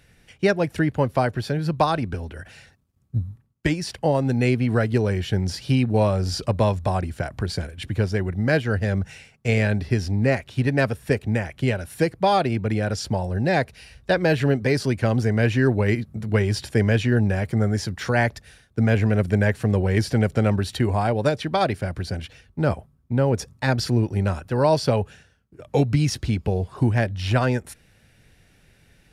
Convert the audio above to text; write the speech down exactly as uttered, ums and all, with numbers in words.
He had like three point five percent. He was a bodybuilder. Based on the Navy regulations, he was above body fat percentage because they would measure him and his neck. He didn't have a thick neck. He had a thick body, but he had a smaller neck. That measurement basically comes, they measure your weight, waist, they measure your neck, and then they subtract the measurement of the neck from the waist. And if the number's too high, well, that's your body fat percentage. No, no, it's absolutely not. There were also obese people who had giant